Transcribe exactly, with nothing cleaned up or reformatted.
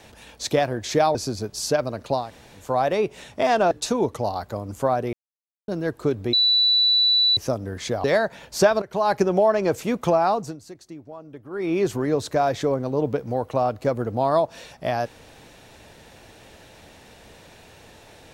Scattered showers is at seven o'clock Friday and at two o'clock on Friday, and there could be thunder shower there. seven o'clock in the morning, a few clouds and sixty-one degrees. Real sky showing a little bit more cloud cover tomorrow at